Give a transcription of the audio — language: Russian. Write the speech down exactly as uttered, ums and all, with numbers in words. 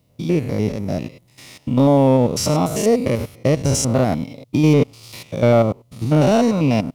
и так далее. Но сама церковь – это собрание. И э, морально